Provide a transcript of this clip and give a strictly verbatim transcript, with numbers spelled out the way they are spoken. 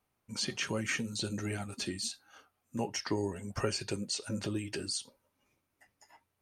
Situations and realities, not drawing presidents and leaders.